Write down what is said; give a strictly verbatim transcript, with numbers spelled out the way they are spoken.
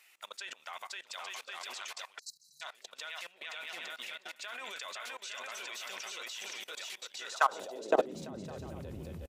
那么这种打法，这种讲这种这种讲，那我们将天幕将天幕将六个角将六个角将六个角将六个角下下下下下下下。